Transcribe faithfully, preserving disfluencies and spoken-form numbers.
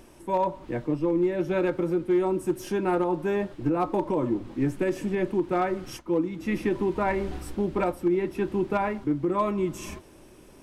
Jako żołnierze reprezentujący trzy narody dla pokoju. Jesteście tutaj, szkolicie się tutaj, współpracujecie tutaj, by bronić